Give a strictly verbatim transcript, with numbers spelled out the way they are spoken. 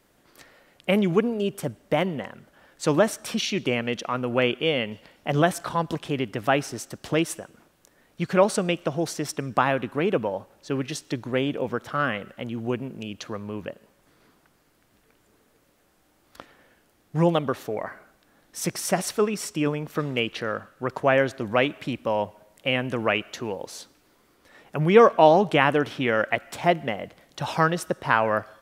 And you wouldn't need to bend them, so less tissue damage on the way in and less complicated devices to place them. You could also make the whole system biodegradable, so it would just degrade over time and you wouldn't need to remove it. Rule number four, successfully stealing from nature requires the right people and the right tools. And we are all gathered here at TEDMed to harness the power